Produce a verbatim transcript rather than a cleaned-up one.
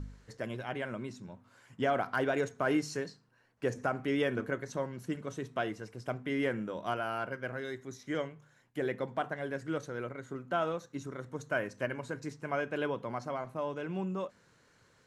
este año harían lo mismo. Y ahora hay varios países que están pidiendo, creo que son cinco o seis países, que están pidiendo a la red de radiodifusión que le compartan el desglose de los resultados, y su respuesta es: tenemos el sistema de televoto más avanzado del mundo,